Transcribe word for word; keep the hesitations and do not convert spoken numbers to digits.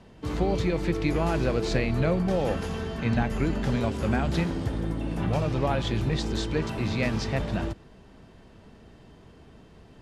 forty or fifty riders, I would say, no more in that group coming off the mountain. One of the riders who's missed the split is Jens Heppner.